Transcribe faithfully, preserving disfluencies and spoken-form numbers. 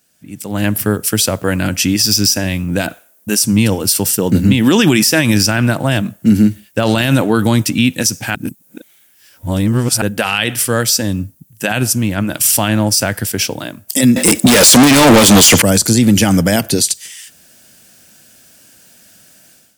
eat the lamb for, for supper. And now Jesus is saying that this meal is fulfilled mm-hmm. in me. Really what he's saying is I'm that lamb, mm-hmm. that lamb that we're going to eat as a pattern. Well, you remember that died for our sin. That is me. I'm that final sacrificial lamb. And it, yes, and we know it wasn't a surprise because even John the Baptist